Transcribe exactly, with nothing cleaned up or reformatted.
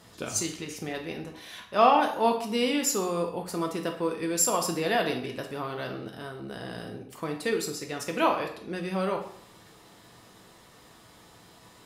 cyklisk medvind. Ja, och det är ju så också om man tittar på U S A så delar jag din bild att vi har en, en, en konjunktur som ser ganska bra ut. Men vi har också